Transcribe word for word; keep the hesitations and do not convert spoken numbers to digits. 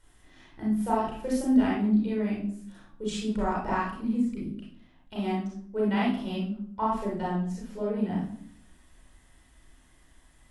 and sought for some diamond earrings, which he brought back in his beak, and, when night came, offered them to Florina.